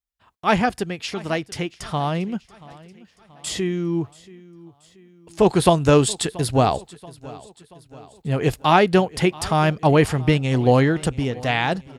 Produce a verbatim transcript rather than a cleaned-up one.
I have to make sure that I take time to focus on those two as well. You know, if I don't take time away from being a lawyer to be a dad,